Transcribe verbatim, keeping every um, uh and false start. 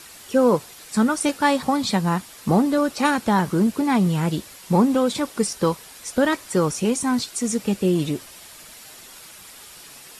今日、その世界本社がモンローチャーター軍区内にあり、モンローショックスとストラッツを生産し続けている。